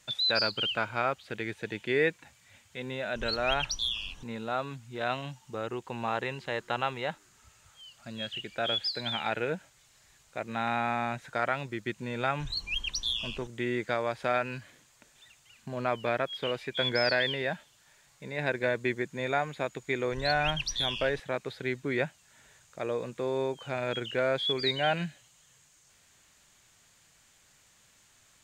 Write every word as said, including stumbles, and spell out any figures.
secara bertahap sedikit-sedikit. Ini adalah nilam yang baru kemarin saya tanam ya, hanya sekitar setengah are, karena sekarang bibit nilam untuk di kawasan Muna Barat, Sulawesi Tenggara ini ya, ini harga bibit nilam satu kilonya sampai seratus ribu ya. Kalau untuk harga sulingan